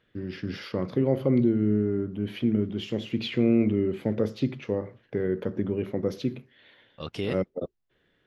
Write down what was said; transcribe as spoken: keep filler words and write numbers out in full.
Je, je- je suis un très grand fan de, de films de science-fiction, de fantastique, tu vois, de catégorie fantastique. Ok.